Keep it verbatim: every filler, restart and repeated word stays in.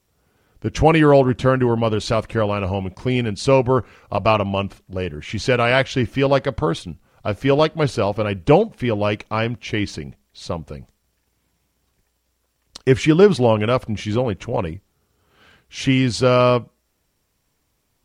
The twenty-year-old returned to her mother's South Carolina home and clean and sober about a month later. She said, I actually feel like a person. I feel like myself, and I don't feel like I'm chasing something. If she lives long enough, and she's only twenty, she's uh,